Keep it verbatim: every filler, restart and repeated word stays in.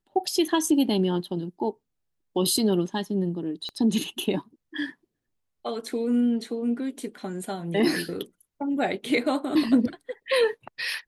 혹시 사시게 되면 저는 꼭 머신으로 사시는 거를 추천드릴게요. 어 좋은 좋은 꿀팁 네. 감사합니다. 이거 참고할게요.